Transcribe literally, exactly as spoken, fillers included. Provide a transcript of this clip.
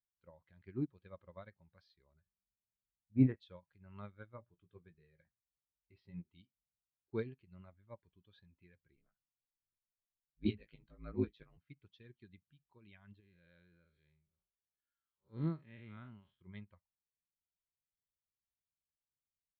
dimostrò che anche lui poteva provare compassione. Vide ciò che non aveva potuto vedere e sentì quel che non aveva potuto sentire prima. Vide che intorno a lui c'era un fitto cerchio di piccoli angeli, eh, uno strumento